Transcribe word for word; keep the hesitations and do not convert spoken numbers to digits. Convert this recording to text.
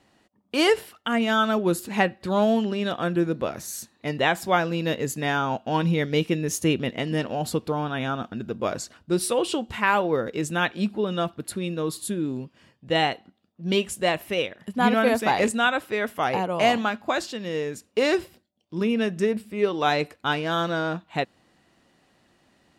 if Ayanna was had thrown Lena under the bus, and that's why Lena is now on here making this statement and then also throwing Ayanna under the bus, the social power is not equal enough between those two that makes that fair. It's not you know a fair fight. It's not a fair fight at all. And my question is, if Lena did feel like Ayanna had